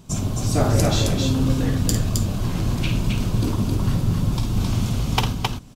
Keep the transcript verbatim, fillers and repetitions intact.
Sorry, I should have there, there.